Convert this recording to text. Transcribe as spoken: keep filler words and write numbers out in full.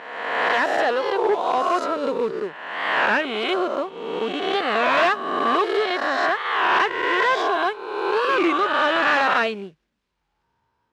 Cab চালককে খুব অপছন্দ করতো। আর মনে হতো ওদিকে নোংরা, লোকজনের ভাষা, আর ফেরার সময় কোনোদিনও ভালো ভাড়া পায়নি।